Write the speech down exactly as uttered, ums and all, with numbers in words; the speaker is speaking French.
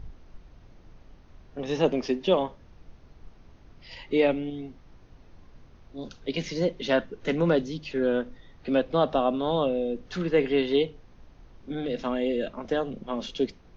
C'est ça, donc c'est dur. Hein. Et, euh, et qu'est-ce que j'ai j'ai Telmo m'a dit que, que maintenant, apparemment, euh, tous les agrégés, mais, enfin, et internes, enfin, surtout